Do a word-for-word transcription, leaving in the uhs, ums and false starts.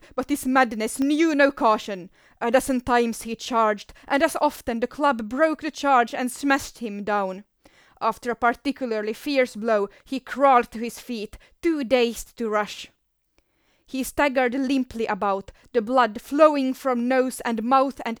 But this madness knew no caution. A dozen times he charged, and as often the club broke the charge and smashed him down. After a particularly fierce blow, he crawled to his feet, too dazed to rush. He staggered limply about, the blood flowing from nose and mouth and